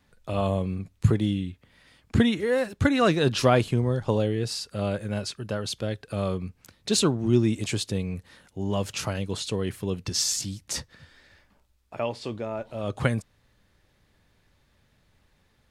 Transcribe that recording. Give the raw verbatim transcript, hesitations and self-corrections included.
um, pretty, pretty, pretty like a dry humor, hilarious uh, in that that respect. Um, just a really interesting love triangle story full of deceit. I also got uh, Quentin